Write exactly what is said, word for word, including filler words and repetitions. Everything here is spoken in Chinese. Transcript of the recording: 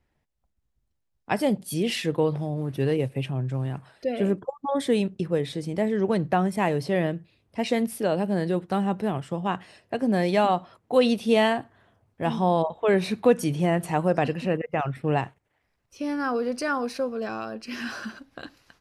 而且及时沟通，我觉得也非常重要。就是对沟通是一一回事情，但是如果你当下有些人他生气了，他可能就当下不想说话，他可能要过一天，然嗯，后或者是过几天才会把这个事儿再讲出来。天呐，我觉得这样我受不了，这样